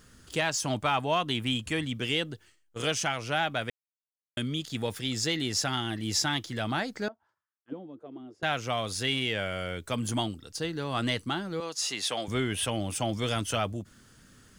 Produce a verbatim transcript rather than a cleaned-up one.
Si on peut avoir des véhicules hybrides rechargeables avec un Mi qui va friser les cent, les cent kilomètres, là, là, on va commencer à jaser euh, comme du monde. Là, là, honnêtement, là, si on veut, si on, si on veut rendre ça à bout.